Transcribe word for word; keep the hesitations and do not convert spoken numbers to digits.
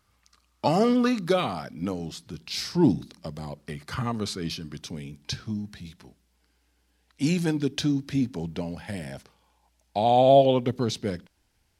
Only God knows the truth about a conversation between two people. Even the two people don't have all of the perspective.